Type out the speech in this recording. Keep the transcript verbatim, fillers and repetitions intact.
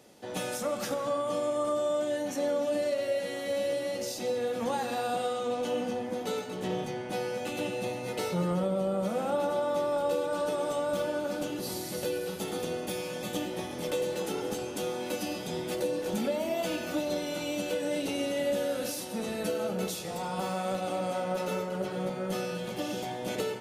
For coins and wishing well, rose, make believe that you spit on a child.